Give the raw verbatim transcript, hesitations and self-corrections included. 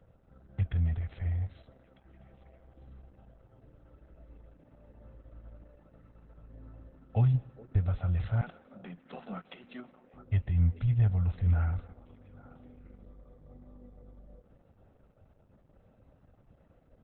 que te mereces. Hoy te vas a alejar de todo aquello que te impide evolucionar.